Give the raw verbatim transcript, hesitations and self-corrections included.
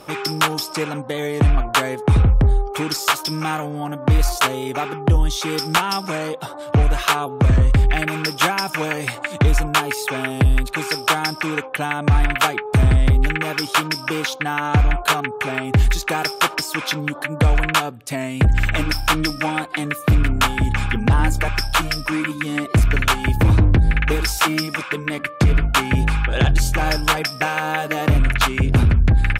Making moves till I'm buried in my grave. uh, To the system, I don't wanna be a slave. I've been doing shit my way, uh, or the highway. And in the driveway is a nice range. Cause I grind through the climb, I invite pain. You'll never hear me, bitch, nah, I don't complain. Just gotta flip the switch and you can go and obtain anything you want, anything you need. Your mind's got the key ingredient, it's belief. uh, They'll deceive with the negativity, but I just slide right by that energy. uh,